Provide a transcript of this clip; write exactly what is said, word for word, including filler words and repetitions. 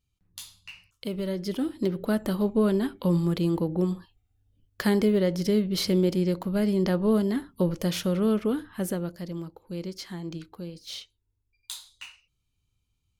Ebiragiro nibikwataho boona omu muringo gumwe kandi ebiragiro ebi bishemereire kubarinda boona obutashororwa haza bakaremwa kuhwera ekihandiiko eki.